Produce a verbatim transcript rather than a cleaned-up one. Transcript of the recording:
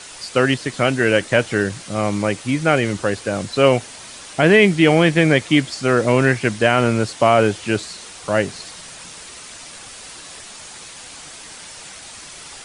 It's thirty-six hundred at catcher. Um, like he's not even priced down. So I think the only thing that keeps their ownership down in this spot is just price.